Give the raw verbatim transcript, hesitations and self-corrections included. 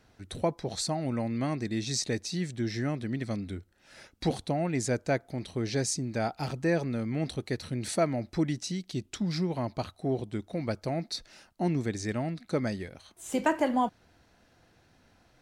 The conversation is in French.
trois pour cent au lendemain des législatives de juin deux mille vingt-deux. Pourtant, les attaques contre Jacinda Ardern montrent qu'être une femme en politique est toujours un parcours de combattante, en Nouvelle-Zélande comme ailleurs. C'est pas tellement